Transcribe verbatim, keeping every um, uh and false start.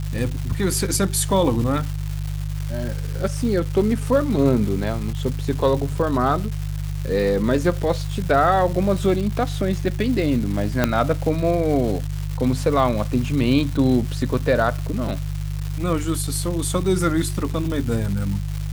É, porque você, você é psicólogo, não é? É, assim, eu tô me formando, né? Eu não sou psicólogo formado, é, mas eu posso te dar algumas orientações dependendo, mas não é nada como, como sei lá, um atendimento psicoterápico, não. Não, justo, só, só dois amigos trocando uma ideia mesmo.